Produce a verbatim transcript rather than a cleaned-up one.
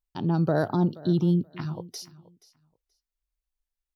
number on eating out.